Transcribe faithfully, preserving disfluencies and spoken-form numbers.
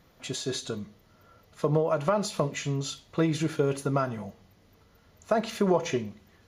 system. For more advanced functions, please refer to the manual. Thank you for watching.